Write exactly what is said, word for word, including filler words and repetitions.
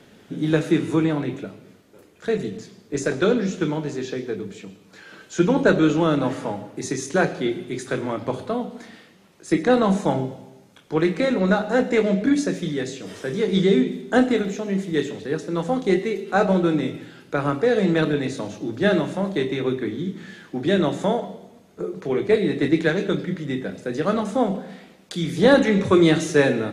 Il l'a fait voler en éclats, très vite. Et ça donne justement des échecs d'adoption. Ce dont a besoin un enfant, et c'est cela qui est extrêmement important, c'est qu'un enfant pour lequel on a interrompu sa filiation, c'est-à-dire il y a eu interruption d'une filiation, c'est-à-dire c'est un enfant qui a été abandonné par un père et une mère de naissance, ou bien un enfant qui a été recueilli, ou bien un enfant pour lequel il a été déclaré comme pupille d'État. C'est-à-dire un enfant qui vient d'une première scène